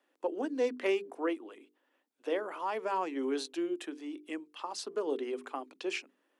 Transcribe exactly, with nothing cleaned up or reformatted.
But when they pay greatly, their high value is due to the impossibility of competition.